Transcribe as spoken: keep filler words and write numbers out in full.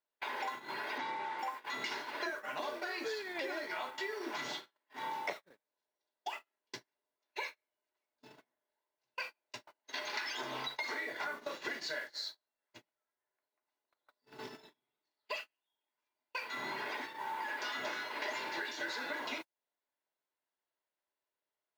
Aaron on base, giving up views. We have the princess. Princess has been keeping.